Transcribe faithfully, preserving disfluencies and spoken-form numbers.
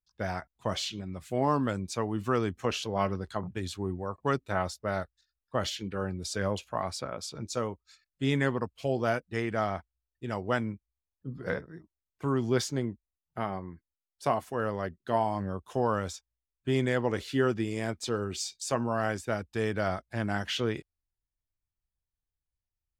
that question in the form. And so we've really pushed a lot of the companies we work with to ask that question during the sales process. And so being able to pull that data, you know, when uh, through listening um, software like Gong or Chorus, being able to hear the answers, summarize that data, and actually